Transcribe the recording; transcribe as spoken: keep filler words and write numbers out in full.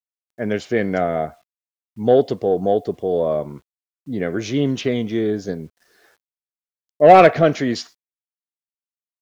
and there's been uh, multiple, multiple, um, you know, regime changes, and a lot of countries